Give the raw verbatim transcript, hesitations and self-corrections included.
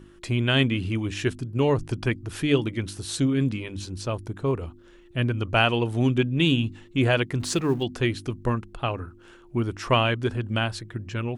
eighteen ninety, he was shifted north to take the field against the Sioux Indians in South Dakota, and in the Battle of Wounded Knee, he had a considerable taste of burnt powder with a tribe that had massacred General